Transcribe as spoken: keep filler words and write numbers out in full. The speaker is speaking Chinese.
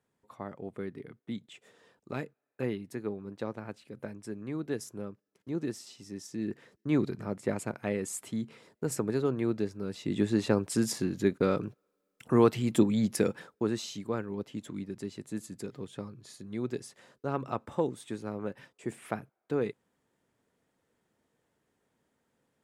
car over their beach。 来，哎，这个我们教大家几个单字。 nudist 呢， nudist 其实是 nude 然后加上 ist。 那什么叫做 nudist 呢？其实就是像支持这个裸体主义者或是习惯裸体主义的这些支持者都算是 nudist。 那他们 oppose 就是他们去反对